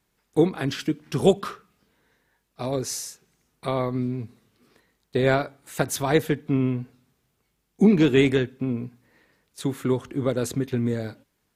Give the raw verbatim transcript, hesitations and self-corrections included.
um ein Stück Druck aus ähm, der verzweifelten, ungeregelten Zuflucht über das Mittelmeer